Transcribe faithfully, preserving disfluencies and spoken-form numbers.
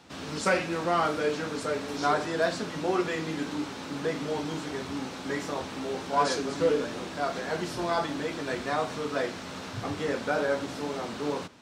Reciting your rhymes as you're reciting your nah, shit. Yeah, that should be motivating me to do, make more music and do, make something more fire. That shit is good. Like, every song I be making, like now it feels like I'm getting better every song I'm doing.